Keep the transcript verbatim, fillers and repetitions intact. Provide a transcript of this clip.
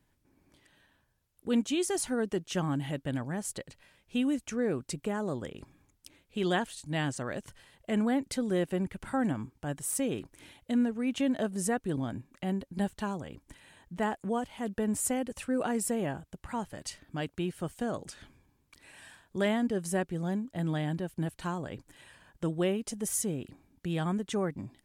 When Jesus heard that John had been arrested, he withdrew to Galilee. He left Nazareth and went to live in Capernaum by the sea, in the region of Zebulun and Naphtali, that what had been said through Isaiah the prophet might be fulfilled. Land of Zebulun and land of Naphtali, the way to the sea, beyond the Jordan,